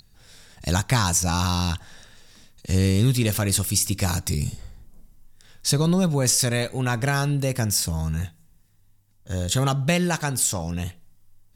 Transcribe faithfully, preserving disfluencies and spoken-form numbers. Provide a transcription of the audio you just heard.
è la casa, è inutile fare i sofisticati. Secondo me può essere una grande canzone, eh, cioè una bella canzone.